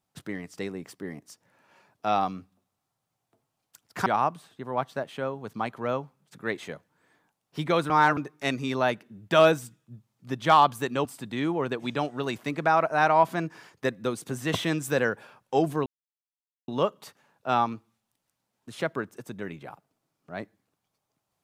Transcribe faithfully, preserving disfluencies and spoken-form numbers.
experience, daily experience. Um, it's kind of Jobs. You ever watch that show with Mike Rowe? It's a great show. He goes around and he like does the jobs that nobody wants to do or that we don't really think about that often, that those positions that are overlooked. Um, the shepherd, it's a dirty job, right?